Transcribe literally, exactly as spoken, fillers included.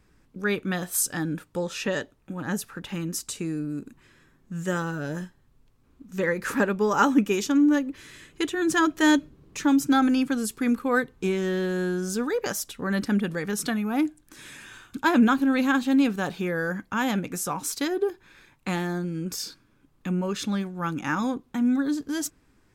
rape myths and bullshit as pertains to the very credible allegation that it turns out that Trump's nominee for the Supreme Court is a rapist, or an attempted rapist anyway. I am not going to rehash any of that here. I am exhausted and emotionally wrung out. I'm resist-